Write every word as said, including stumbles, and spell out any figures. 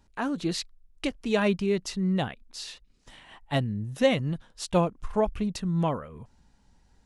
I'll just get the idea tonight, and then start properly tomorrow.